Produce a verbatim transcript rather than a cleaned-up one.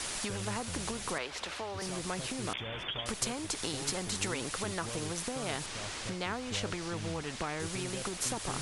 You have had the good grace to fall in with my humour. Pretend to eat and to drink when nothing was there. Now you shall be rewarded by a really good supper.